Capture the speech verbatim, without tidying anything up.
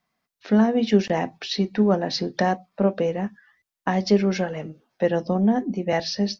Flavi Josep situa la ciutat propera a Jerusalem, però dóna diverses